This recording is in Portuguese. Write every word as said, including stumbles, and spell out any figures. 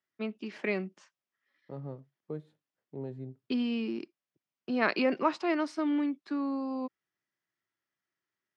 muito diferente. Aham, pois, imagino. E, yeah, e eu lá está, eu não sou muito